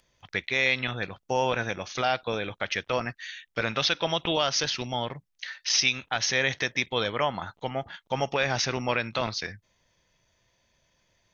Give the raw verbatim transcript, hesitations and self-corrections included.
pequeños, de los pobres, de los flacos, de los cachetones. Pero entonces, ¿cómo tú haces humor sin hacer este tipo de bromas? ¿Cómo, cómo puedes hacer humor entonces?